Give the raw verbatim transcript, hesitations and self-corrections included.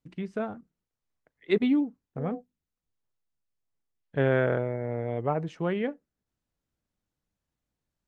كيسه اي بي يو. تمام. آه بعد شويه